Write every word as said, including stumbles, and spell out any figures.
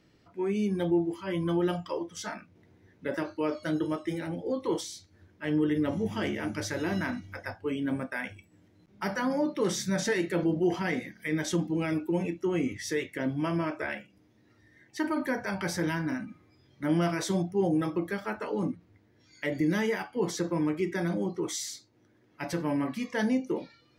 Apoy nabubuhay na walang kautusan. Datapwat nang dumating ang utos, ay muling nabuhay ang kasalanan at apoy namatay. At ang utos na sa ikabubuhay ay nasumpungan kung ito'y sa ikamamatay. Sapagkat ang kasalanan ng makasumpong ng pagkakataon ay dinaya ako sa pamagitan ng utos, at sa pamagitan nito